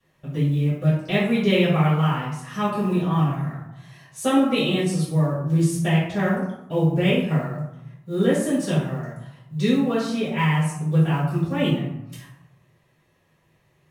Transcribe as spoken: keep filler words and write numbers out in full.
of the year, but every day of our lives, how can we honor her? Some of the answers were respect her, obey her, listen to her, do what she asks without complaining.